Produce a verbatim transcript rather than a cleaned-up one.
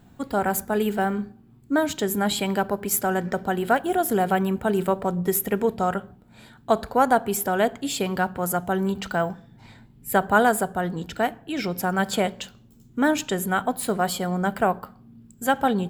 Butora z paliwem. Mężczyzna sięga po pistolet do paliwa i rozlewa nim paliwo pod dystrybutor. Odkłada pistolet i sięga po zapalniczkę. Zapala zapalniczkę i rzuca na ciecz. Mężczyzna odsuwa się na krok. Zapalniczka